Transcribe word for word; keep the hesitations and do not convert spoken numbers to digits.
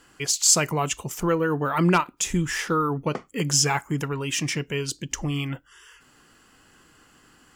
psychological thriller where I'm not too sure what exactly the relationship is between